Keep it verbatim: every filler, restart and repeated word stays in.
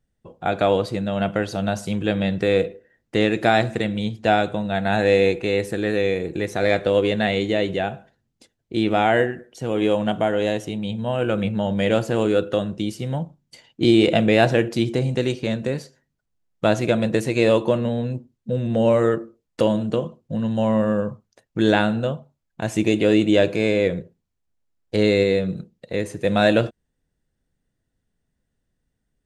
Acabó siendo una persona simplemente terca, extremista, con ganas de que se le, le salga todo bien a ella y ya. Y Bart se volvió una parodia de sí mismo, lo mismo Homero se volvió tontísimo y en vez de hacer chistes inteligentes, básicamente se quedó con un humor tonto, un humor blando. Así que yo diría que eh, ese tema de los